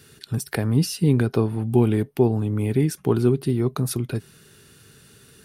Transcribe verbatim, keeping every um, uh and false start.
Комиссия готова в более полной мере использовать ее консультативные